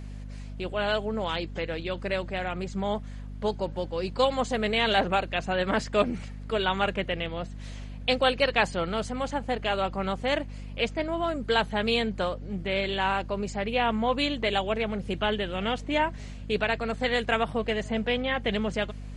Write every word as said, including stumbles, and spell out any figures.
Igual alguno hay, pero yo creo que ahora mismo poco poco. Y cómo se menean las barcas, además, con, con la mar que tenemos. En cualquier caso, nos hemos acercado a conocer este nuevo emplazamiento de la comisaría móvil de la Guardia Municipal de Donostia, y para conocer el trabajo que desempeña tenemos ya